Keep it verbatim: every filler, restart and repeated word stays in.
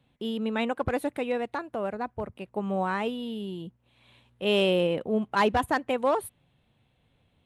Y me imagino que por eso es que llueve tanto, ¿verdad? Porque como hay, eh, un- hay bastante voz,